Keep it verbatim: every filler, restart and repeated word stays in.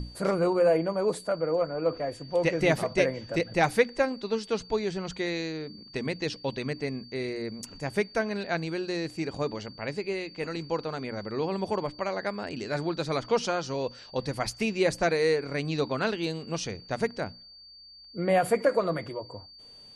cerros de Úbeda y no me gusta, pero bueno, es lo que hay. Supongo te, que es te, te, te, ¿Te afectan todos estos pollos en los que te metes o te meten? Eh, ¿Te afectan en, a nivel de decir, joder, pues parece que, que no le importa una mierda, pero luego a lo mejor vas para la cama y le das vueltas a las cosas o, o te fastidia estar eh, reñido con alguien? No sé, ¿te afecta? Me afecta cuando me equivoco.